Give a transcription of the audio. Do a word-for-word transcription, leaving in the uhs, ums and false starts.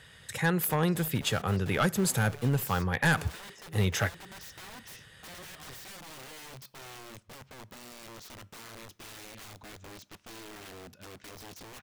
can find the feature under the Items tab in the Find My app. Any track